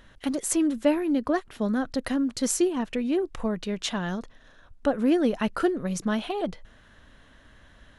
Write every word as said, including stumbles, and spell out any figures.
and it seemed very neglectful not to come to see after you, poor dear child, but really I couldn't raise my head."